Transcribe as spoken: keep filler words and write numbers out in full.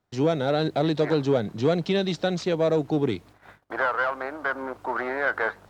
Joan, ara, ara li toca al Joan. Joan, quina distància vareu cobrir? Mira, realment vam cobrir aquest